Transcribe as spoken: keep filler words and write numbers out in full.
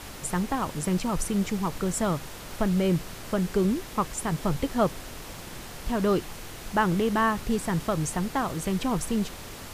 sáng tạo dành cho học sinh trung học cơ sở, phần mềm, phần cứng hoặc sản phẩm tích hợp. Theo đội, bảng D ba thi sản phẩm sáng tạo dành cho học sinh